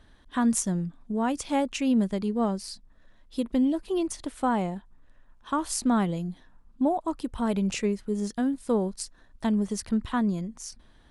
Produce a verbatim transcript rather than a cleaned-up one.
Handsome, white-haired dreamer that he was, he had been looking into the fire, half smiling, more occupied in truth with his own thoughts than with his companions.